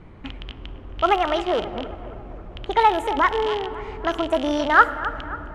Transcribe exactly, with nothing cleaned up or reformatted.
ว่ามันยังไม่ถึงพี่ก็เลยรู้สึกว่าอืมมันคงจะดีเนาะ